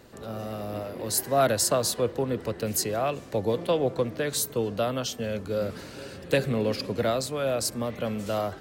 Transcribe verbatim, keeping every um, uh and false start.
ostvare sav svoj puni potencijal, pogotovo u kontekstu današnjeg tehnološkog razvoja. Smatram da